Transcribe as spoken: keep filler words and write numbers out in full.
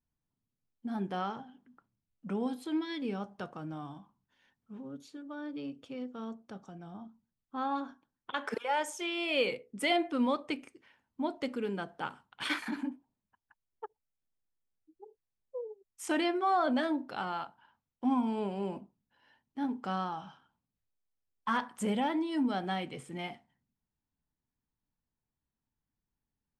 なんだ、ローズマリーあったかな？ローズマリー系があったかな？ああ、あ、悔しい。全部持ってく、持ってくるんだった。それもなんか、うんうんうん。なんか、あ、ゼラニウムはないですね。